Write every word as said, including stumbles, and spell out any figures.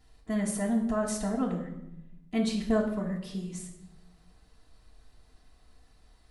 Then a sudden thought startled her, and she felt for her keys.